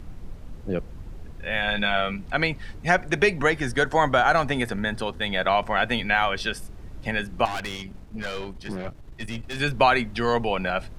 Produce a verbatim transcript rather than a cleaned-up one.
Yep. And um, I mean, have, the big break is good for him, but I don't think it's a mental thing at all for him. I think now it's just, can his body, you know, just yeah. is he is his body durable enough